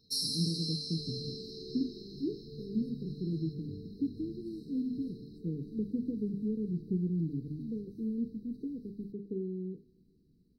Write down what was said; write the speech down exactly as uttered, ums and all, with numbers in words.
Perché sei avventura di scrivere un libro? Beh, innanzitutto ho capito che